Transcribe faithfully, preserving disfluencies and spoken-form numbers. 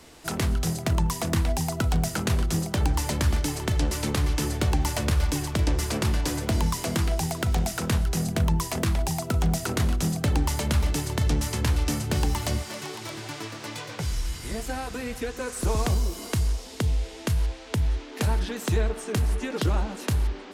Не забыть этот сон, как же сердце сдержать?